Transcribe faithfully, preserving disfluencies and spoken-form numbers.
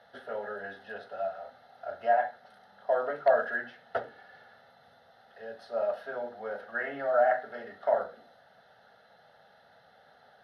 filter is just a, a G A C carbon cartridge. It's uh, filled with granular activated carbon.